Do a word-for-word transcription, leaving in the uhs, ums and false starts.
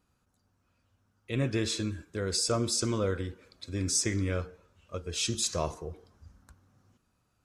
In addition, there is some similarity to the insignia of the Schutzstaffel.